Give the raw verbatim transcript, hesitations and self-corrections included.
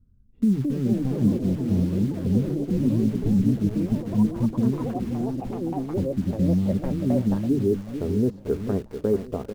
Mister Frank Raystar.